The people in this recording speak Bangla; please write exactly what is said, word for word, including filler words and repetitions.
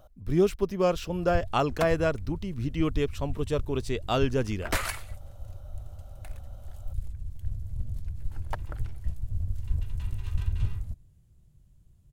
বৃহস্পতিবার সন্ধ্যায় আল কায়েদার দুটি ভিডিও টেপ সম্প্রচার করেছে আল জাজিরা।